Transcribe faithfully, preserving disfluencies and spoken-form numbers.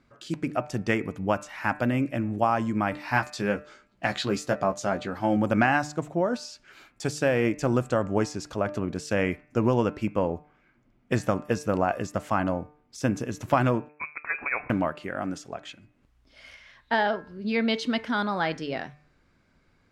keeping up to date with what's happening and why you might have to actually step outside your home with a mask, of course, to say, to lift our voices collectively, to say the will of the people is the is the is the final is the final mark here on this election. Uh, your Mitch McConnell idea.